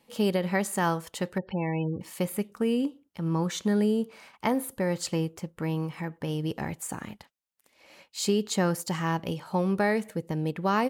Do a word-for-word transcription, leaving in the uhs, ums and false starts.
dedicated herself to preparing physically, emotionally, and spiritually to bring her baby earthside. She chose to have a home birth with a midwife